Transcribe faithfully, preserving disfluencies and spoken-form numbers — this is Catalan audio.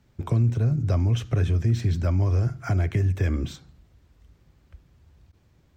en contra de molts prejudicis de moda en aquell temps.